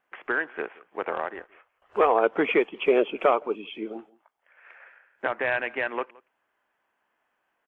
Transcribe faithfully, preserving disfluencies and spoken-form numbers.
experience this with our audience. Well, I appreciate the chance to talk with you, Stephen. Now, Dan, again, look